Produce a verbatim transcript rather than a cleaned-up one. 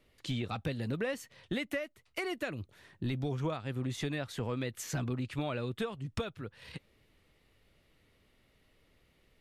qui rappellent la noblesse, les têtes et les talons. Les bourgeois révolutionnaires se remettent symboliquement à la hauteur du peuple.